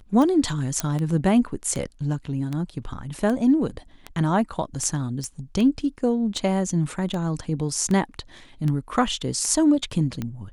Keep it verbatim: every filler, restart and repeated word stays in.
One entire side of the banquet set, luckily unoccupied, fell inward, and I caught the sound as the dainty gold chairs and fragile tables snapped and were crushed as so much kindling wood.